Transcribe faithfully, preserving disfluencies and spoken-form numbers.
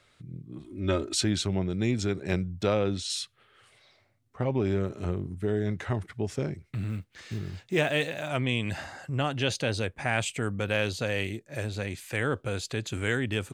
no, sees someone that needs it and does probably a, a very uncomfortable thing. Mm-hmm. You know? Yeah, I mean, not just as a pastor, but as a as a therapist, it's very difficult